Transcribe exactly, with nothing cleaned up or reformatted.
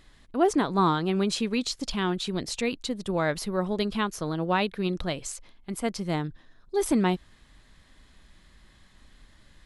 It was not long, and when she reached the town, she went straight to the dwarves who were holding council in a wide green place, and said to them, "Listen, my